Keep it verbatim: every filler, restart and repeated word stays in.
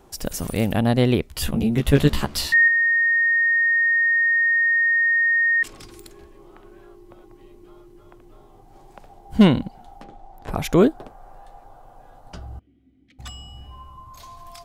Ist das auch irgendeiner, der lebt und ihn getötet hat? Hm. Fahrstuhl?